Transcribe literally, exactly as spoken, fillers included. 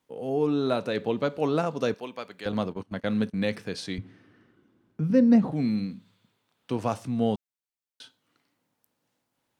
όλα τα υπόλοιπα, πολλά από τα υπόλοιπα επαγγέλματα που έχουν να κάνουν με την έκθεση, δεν έχουν το βαθμό